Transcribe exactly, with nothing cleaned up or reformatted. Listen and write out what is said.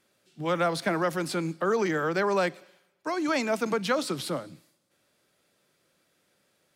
what I was kind of referencing earlier. They were like, bro, you ain't nothing but Joseph's son.